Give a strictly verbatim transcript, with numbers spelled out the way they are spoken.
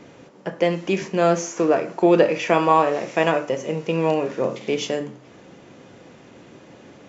attentiveness to like go the extra mile and like find out if there's anything wrong with your patient